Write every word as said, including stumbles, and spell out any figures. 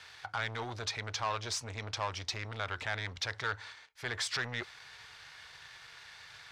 And I know that haematologists and the haematology team, and Letterkenny in particular, feel extremely